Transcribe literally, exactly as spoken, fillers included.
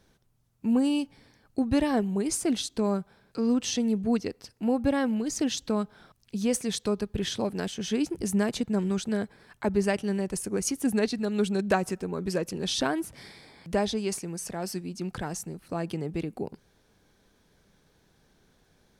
Мы убираем мысль, что лучше не будет. Мы убираем мысль, что если что-то пришло в нашу жизнь, значит, нам нужно обязательно на это согласиться, значит, нам нужно дать этому обязательно шанс, даже если мы сразу видим красные флаги на берегу.